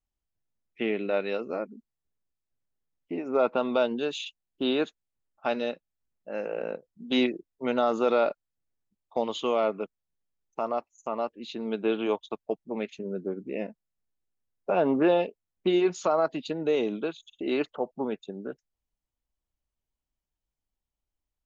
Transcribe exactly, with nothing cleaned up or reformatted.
şiirler yazar. Ki zaten bence şiir hani e, bir münazara konusu vardır. Sanat sanat için midir yoksa toplum için midir diye. Bence şiir sanat için değildir. Şiir toplum içindir.